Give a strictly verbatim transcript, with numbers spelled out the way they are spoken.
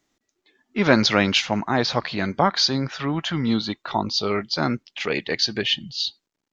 Events ranged from ice hockey and boxing through to music concerts and trade exhibitions.